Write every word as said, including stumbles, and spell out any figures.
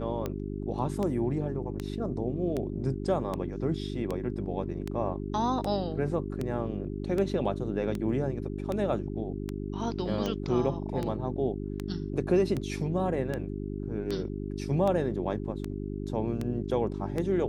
와서 요리하려고 하면 시간 너무 늦잖아. 막 여덟 시 막 이럴 때 먹어야 되니까. 아, 어. 그래서 그냥 퇴근 시간 맞춰서 내가 요리하는 게 더 편해가지고 아, 너무 그냥 좋다. 그렇게만 어. 하고. 응. 근데 그 대신 주말에는 그 응. 주말에는 이제 와이프가 좀 전적으로 다 해주려고